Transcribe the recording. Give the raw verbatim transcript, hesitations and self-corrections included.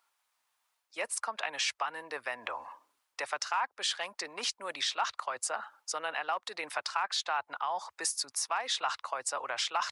Jetzt kommt eine spannende Wendung. Der Vertrag beschränkte nicht nur die Schlachtkreuzer, sondern erlaubte den Vertragsstaaten auch, bis zu zwei Schlachtkreuzer oder Schlacht